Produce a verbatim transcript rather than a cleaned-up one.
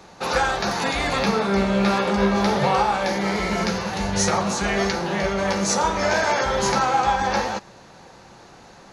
Some say to live in some